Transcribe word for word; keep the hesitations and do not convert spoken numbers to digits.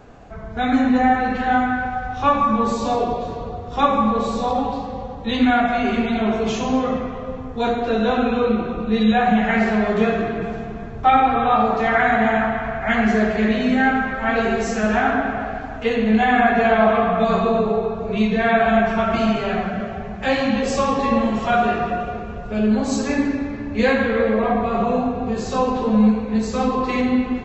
فمن ذلك خفض الصوت خفض الصوت لما فيه من الخشوع والتذلل لله عز وجل. قال الله تعالى عن زكريا عليه السلام: إذ نادى ربه نداء خفيا، أي بصوت منخفض. فالمسلم يدعو ربه بصوت بصوت